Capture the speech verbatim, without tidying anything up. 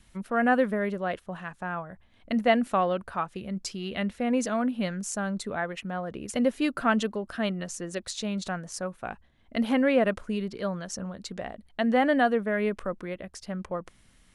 for another very delightful half hour, and then followed coffee and tea and Fanny's own hymns sung to Irish melodies, and a few conjugal kindnesses exchanged on the sofa, and Henrietta pleaded illness and went to bed, and then another very appropriate extempore